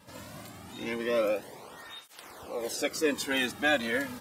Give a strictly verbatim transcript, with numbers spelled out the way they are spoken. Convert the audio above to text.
Here we got a little six inch raised bed here.